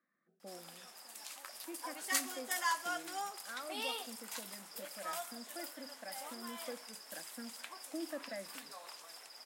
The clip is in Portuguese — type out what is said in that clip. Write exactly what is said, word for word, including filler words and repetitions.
O que aconteceu? Algo aconteceu dentro do seu coração? Foi frustração? Não foi frustração? Conta pra gente.